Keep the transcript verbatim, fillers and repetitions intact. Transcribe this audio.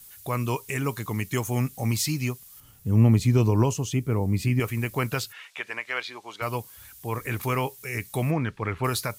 cuando él lo que cometió fue un homicidio, un homicidio doloso, sí, pero homicidio a fin de cuentas, que tenía que haber sido juzgado por el fuero eh, común, por el fuero estatal.